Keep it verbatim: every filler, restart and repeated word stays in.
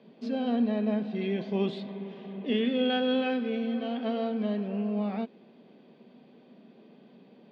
الإنسان لفي خسر إلا الذين آمنوا